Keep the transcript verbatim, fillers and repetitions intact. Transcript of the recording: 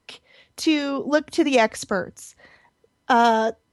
to look to the experts. Uh,